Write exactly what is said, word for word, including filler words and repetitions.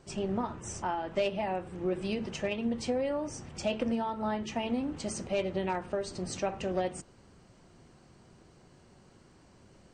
eighteen months. Uh, they have reviewed the training materials, taken the online training, participated in our first instructor-led